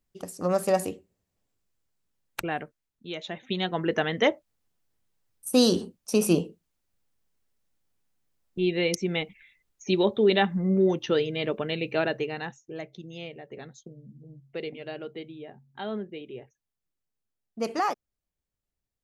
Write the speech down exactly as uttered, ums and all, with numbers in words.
vamos a decir así. Claro. ¿Y ella es fina completamente? Sí, sí, sí. Y decime, si vos tuvieras mucho dinero, ponele que ahora te ganas la quiniela, te ganas un, un premio, la lotería, ¿a dónde te irías? De playa.